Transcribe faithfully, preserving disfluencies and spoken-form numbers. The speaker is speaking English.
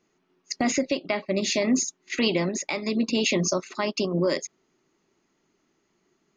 Specific definitions, freedoms, and limitations of fighting words.